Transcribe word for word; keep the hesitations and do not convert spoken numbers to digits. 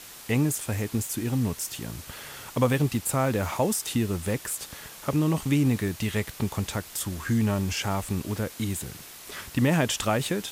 enges Verhältnis zu ihren Nutztieren. Aber während die Zahl der Haustiere wächst, haben nur noch wenige direkten Kontakt zu Hühnern, Schafen oder Eseln. Die Mehrheit streichelt,